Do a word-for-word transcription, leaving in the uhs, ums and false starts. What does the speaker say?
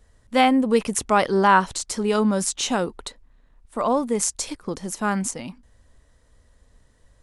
Then the wicked sprite laughed till he almost choked, for all this tickled his fancy.